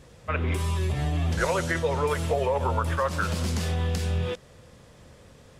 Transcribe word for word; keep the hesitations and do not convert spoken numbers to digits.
The only people who really pulled over were truckers.